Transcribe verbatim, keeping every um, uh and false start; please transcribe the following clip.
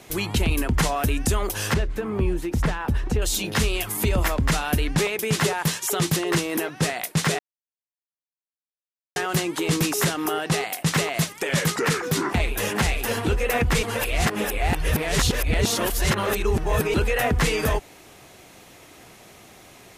We came to party, don't let the music stop till she can't feel her body. Baby got something in her back, back. Down and give me some of that, that, that. Hey, hey, look at that big, yeah, yeah, yeah, yeah, show, say no little boy. Look at that big old.